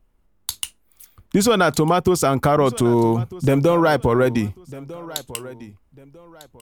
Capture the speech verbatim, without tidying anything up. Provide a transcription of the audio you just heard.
This one na tomatoes and carrot o. Dem don ripe already. Dem don ripe already. Dem don ripe.